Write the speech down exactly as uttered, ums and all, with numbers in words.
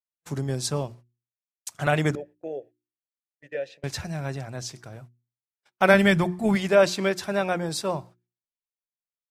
부르면서 하나님의 높고 위대하심을 찬양하지 않았을까요? 하나님의 높고 위대하심을 찬양하면서